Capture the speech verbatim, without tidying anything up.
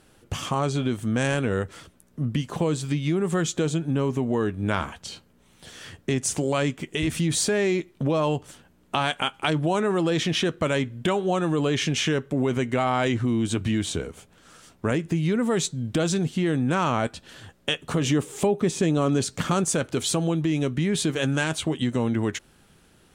positive manner because the universe doesn't know the word not. It's like if you say, well, I, I, I want a relationship, but I don't want a relationship with a guy who's abusive, right? The universe doesn't hear not because you're focusing on this concept of someone being abusive, and that's what you're going to attract.